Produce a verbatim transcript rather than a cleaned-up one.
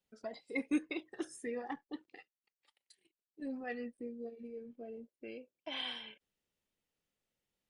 Me parece, sí va. Me parece, Mari, me parece.